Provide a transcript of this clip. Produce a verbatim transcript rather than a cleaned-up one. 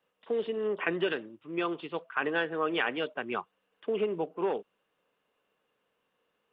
통신 단절은 분명 지속 가능한 상황이 아니었다며 통신 복구로